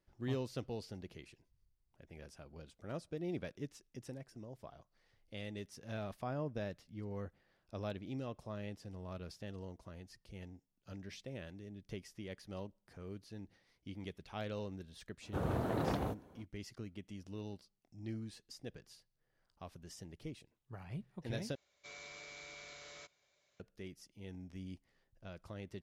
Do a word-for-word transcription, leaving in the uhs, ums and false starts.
Real simple syndication. I think that's how it was pronounced. But in any event, it's it's an X M L file. And it's a file that your a lot of email clients and a lot of standalone clients can understand. And it takes the X M L codes, and you can get the title and the description. And you basically get these little news snippets off of the syndication. Right. Okay. And that's updates in the uh, client